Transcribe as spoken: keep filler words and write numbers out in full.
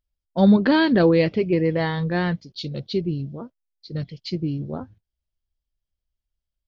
Omuganda we yategeereranga nti kino kiriibwa, kino tekiriibwa.